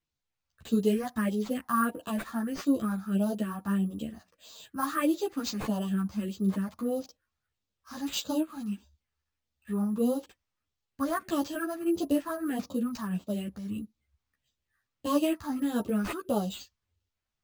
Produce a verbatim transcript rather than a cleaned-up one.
توده غلیظ ابر از همه سو آنها را در بر می‌گرفت و هر یک پشت سر هم پلک می‌زد. گفت حالا چیکار کنیم؟ رون گفت باید قطار رو ببینیم که بفهمیم از کدوم طرف باید بریم. برگرد پایین ابرها، زود باش.